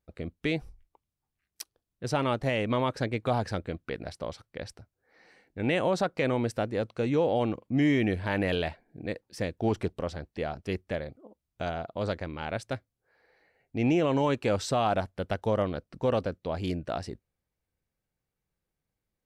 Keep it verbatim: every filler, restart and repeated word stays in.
kymppiä ja sanoo, että hei, mä maksankin kahdeksankymmentä näistä osakkeesta. No ne osakkeenomistajat, jotka jo on myynyt hänelle ne, se kuusikymmentä prosenttia Twitterin ää, osakemäärästä, niin niillä on oikeus saada tätä korotettua hintaa sit